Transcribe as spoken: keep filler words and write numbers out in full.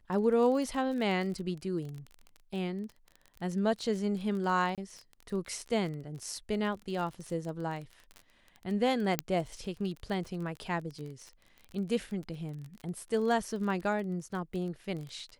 I would always have a man to be doing, and, as much as in him lies, to extend and spin out the offices of life, and then let death take me planting my cabbages, indifferent to him, and still less of my gardens not being finished.